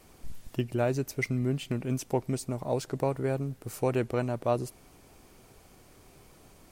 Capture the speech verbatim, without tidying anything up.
Die Gleise zwischen München und Innsbruck müssen noch ausgebaut werden, bevor der Brenner Basis